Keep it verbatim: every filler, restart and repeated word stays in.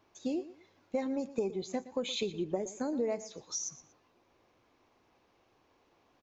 pied permettait de s'approcher du bassin de la source.